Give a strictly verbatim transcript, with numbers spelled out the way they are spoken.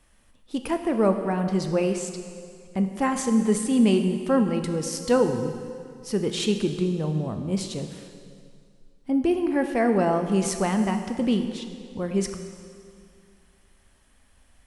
He cut the rope round his waist and fastened the sea maiden firmly to a stone so that she could do no more mischief. And bidding her farewell, he swam back to the beach where his